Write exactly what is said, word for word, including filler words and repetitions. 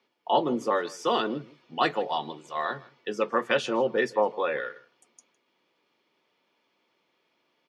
Almanzar's son, Michael Almanzar, is a professional baseball player.